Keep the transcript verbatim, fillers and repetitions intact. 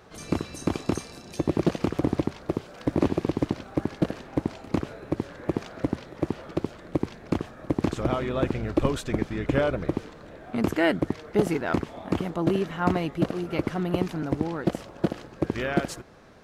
So how are you liking your posting at the academy? It's good. Busy though. I can't believe how many people you get coming in from the wards. Yeah, it's